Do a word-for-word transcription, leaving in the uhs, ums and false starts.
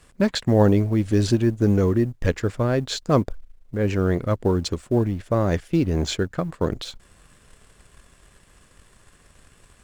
Next morning we visited the noted petrified stump, measuring upwards of forty-five feet in circumference.